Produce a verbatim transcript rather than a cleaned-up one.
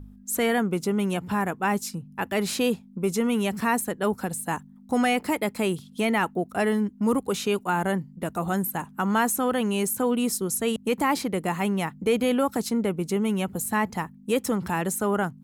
Sai ran bijimin ya fara ɓaci, a ƙarshe bijimin ya kasa ɗaukarsa kuma ya kaɗa kai yana ƙoƙarin murƙushe ƙwaron da ƙahonsa, amma sauran ya yi sauri sosai ya tashi daga hanya daidai lokacin da bijimin ya fusata ya tunkari sauran.